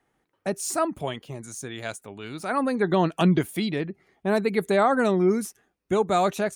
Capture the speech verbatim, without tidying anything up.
At some point, Kansas City has to lose. I don't think they're going undefeated. And I think if they are going to lose, Bill Belichick's